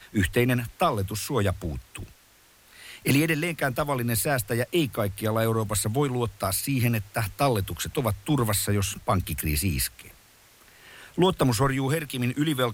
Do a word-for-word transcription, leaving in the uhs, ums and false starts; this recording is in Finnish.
Yhteinen talletussuoja puuttuu. Eli edelleenkään tavallinen säästäjä ei kaikkialla Euroopassa voi luottaa siihen, että talletukset ovat turvassa, jos pankkikriisi iskee. Luottamus horjuu herkimmin ylivelkaantuneiden